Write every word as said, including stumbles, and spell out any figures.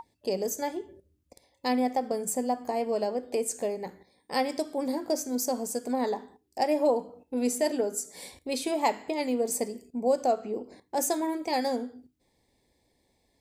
केलंच नाही. आणि आता बन्सलला काय बोलावं तेच कळेना आणि तो पुन्हा कसनुसं हसत म्हणाला, अरे हो विसरलोच, wish you happy anniversary both of you असं म्हणून त्यानं